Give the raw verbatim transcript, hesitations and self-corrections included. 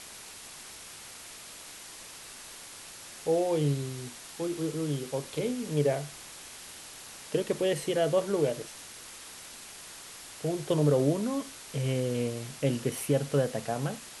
Uy, uy, uy, uy, ok, mira, creo que puedes ir a dos lugares. Punto número uno, eh, el desierto de Atacama.